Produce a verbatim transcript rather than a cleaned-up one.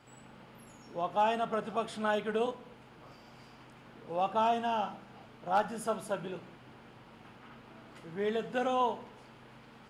ఒక ఆయన ప్రతిపక్ష నాయకుడు, ఒక ఆయన రాజ్యసభ సభ్యులు. వీళ్ళిద్దరూ